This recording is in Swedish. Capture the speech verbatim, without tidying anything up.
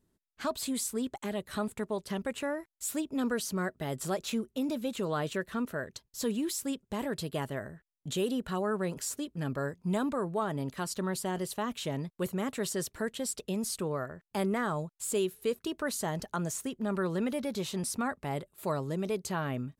Helps you sleep at a comfortable temperature? Sleep Number Smart Beds let you individualize your comfort, so you sleep better together. J D Power ranks Sleep Number number one in customer satisfaction with mattresses purchased in-store. And now, save fifty percent on the Sleep Number Limited Edition Smart Bed for a limited time.